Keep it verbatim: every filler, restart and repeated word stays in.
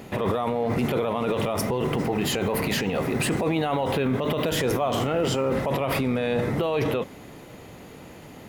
programu integrowanego transportu publicznego w Kiszyniowie. Przypominam o tym, bo to też jest ważne, że potrafimy dojść do